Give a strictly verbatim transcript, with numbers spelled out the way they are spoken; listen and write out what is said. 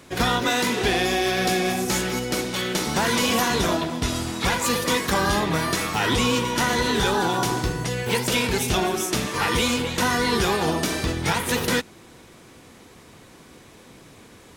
Willkommen bist. Hallihallo, herzlich willkommen. Hallihallo, jetzt geht es los. Hallihallo, herzlich willkommen.